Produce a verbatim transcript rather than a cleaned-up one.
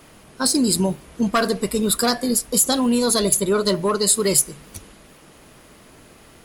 Asimismo, un par de pequeños cráteres están unidos al exterior del borde sureste.